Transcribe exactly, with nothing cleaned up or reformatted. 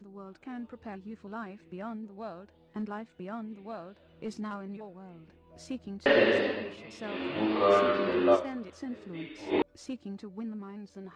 The world can prepare you for life beyond the world, and life beyond the world is now in your world, seeking to establish itself, seeking to extend its influence, seeking to win the minds and